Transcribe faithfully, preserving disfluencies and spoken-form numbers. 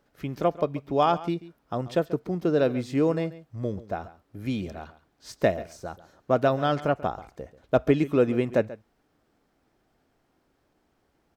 fin troppo abituati, a un certo punto della visione muta, vira, sterza, va da un'altra parte. La pellicola diventa